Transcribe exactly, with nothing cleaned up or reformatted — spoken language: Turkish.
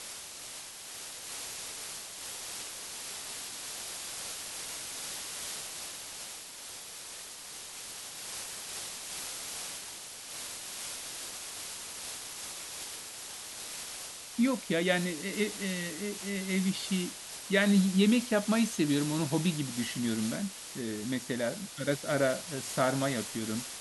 Yok ya yani e- e- e- e- e- ev işi yani yemek yapmayı seviyorum. Onu hobi gibi düşünüyorum ben. Ee, mesela ara ara e, sarma yapıyorum.